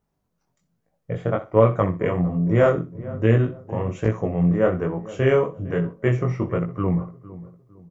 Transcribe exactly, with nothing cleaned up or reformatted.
Es el actual campeón mundial del Consejo Mundial de Boxeo del peso superpluma.